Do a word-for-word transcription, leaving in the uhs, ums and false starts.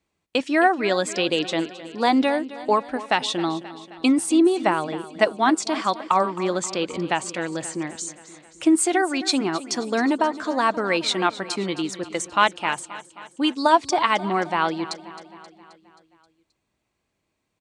If you're a real estate agent, lender, or professional in Simi Valley that wants to help our real estate investor listeners, consider reaching out to learn about collaboration opportunities with this podcast. We'd love to add more value to